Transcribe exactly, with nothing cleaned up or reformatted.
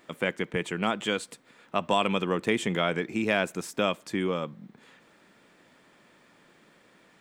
effective pitcher, not just a bottom of the rotation guy, that he has the stuff to uh,